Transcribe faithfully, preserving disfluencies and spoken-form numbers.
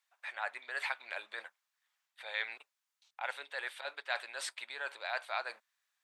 احنا قاعدين بنضحك من قلبنا، فاهمني؟ عارف انت الافيهات بتاعت الناس الكبيره، تبقى قاعد في قعده